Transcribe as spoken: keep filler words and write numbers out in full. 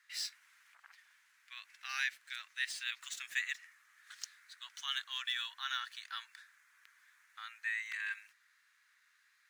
But I've got this uh, custom fitted. It's got Planet Audio Anarchy amp and a um,